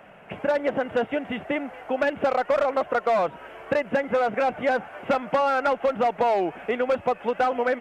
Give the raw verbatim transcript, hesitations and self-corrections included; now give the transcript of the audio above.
Estranya sensació, insistim, comença a recórrer el nostre cos. tretze anys de desgràcies se'n poden anar al fons del pou i només pot flotar el moment